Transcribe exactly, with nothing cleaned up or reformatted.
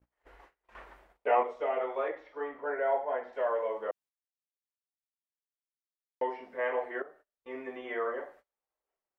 Down the side of the leg, screen printed Alpine Star logo. Motion panel here in the knee area.